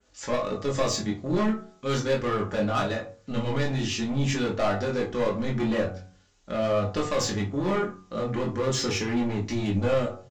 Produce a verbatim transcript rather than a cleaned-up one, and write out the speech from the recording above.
të falsifikuar është vepër penale. Në momentin që një qytetar detektohet me bilet të falsifikuar, duhet bëhet shoqërimi i tij në